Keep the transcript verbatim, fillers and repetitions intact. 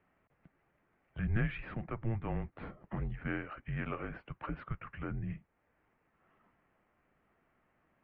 Les neiges y sont abondantes en hiver et elles restent presque toute l'année.